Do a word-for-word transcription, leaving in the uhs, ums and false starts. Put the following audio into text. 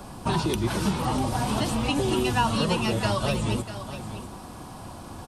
Just thinking about eating a goat makes me so